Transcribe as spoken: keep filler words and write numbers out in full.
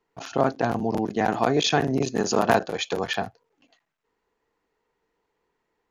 افراد در مرورگرهایشان نیز نظارت داشته باشند.